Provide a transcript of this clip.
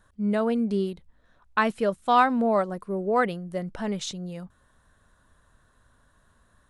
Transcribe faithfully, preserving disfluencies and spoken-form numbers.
No, indeed. I feel far more like rewarding than punishing you.